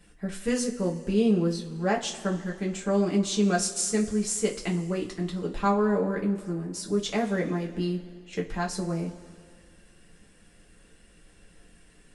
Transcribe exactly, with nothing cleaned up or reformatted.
Her physical being was wrenched from her control, and she must simply sit and wait until the power or influence, whichever it might be, should pass away.